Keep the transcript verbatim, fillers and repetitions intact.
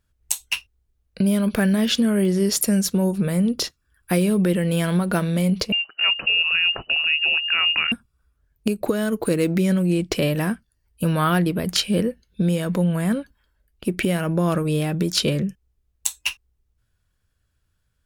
Nino pa National Resistance Movement aye obedo nino ma gamente gikwero kwede bino gi tela i mwaka alip acel mia abongwen ki pyera aboro wiye abicel.